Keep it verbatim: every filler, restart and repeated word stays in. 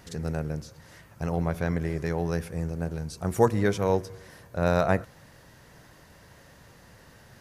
in the Netherlands. And all my family, they all live in the Netherlands. I'm forty years old. Uh, I